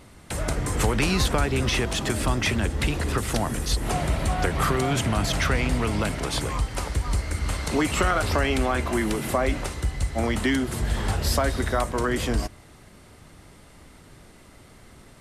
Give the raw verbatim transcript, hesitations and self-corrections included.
For these fighting ships to function at peak performance, their crews must train relentlessly. We try to train like we would fight when we do cyclic operations.